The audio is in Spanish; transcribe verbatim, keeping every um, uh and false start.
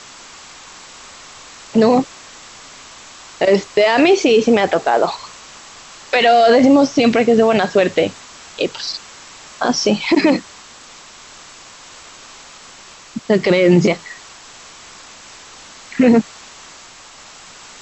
No, este, a mí sí, sí me ha tocado. Pero decimos siempre que es de buena suerte. Y pues, así, esa creencia.